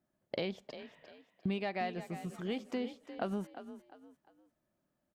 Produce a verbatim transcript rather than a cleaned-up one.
Echt mega geil ist. Es ist richtig, also es